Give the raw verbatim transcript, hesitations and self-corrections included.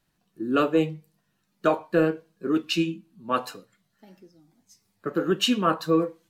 loving Doctor Ruchi Mathur. Thank you so much. Doctor Ruchi Mathur